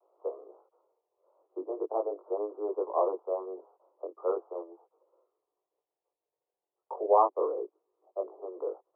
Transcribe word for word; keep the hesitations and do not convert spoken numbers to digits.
things. These independent changes of other things and persons cooperate and hinder